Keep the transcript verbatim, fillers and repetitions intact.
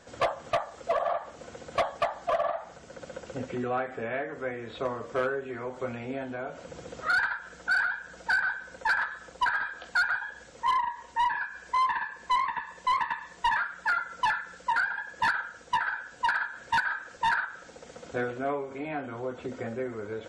If you like the aggravated sort of purrs, you open the end up. There's no end to what you can do with this